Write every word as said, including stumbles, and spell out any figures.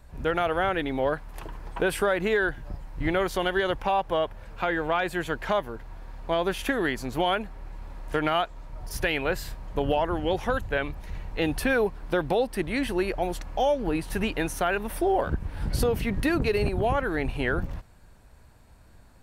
they're not around anymore. This right here, you notice on every other pop-up how your risers are covered. Well, there's two reasons. One, they're not stainless. The water will hurt them. And two, they're bolted usually almost always to the inside of the floor. So if you do get any water in here,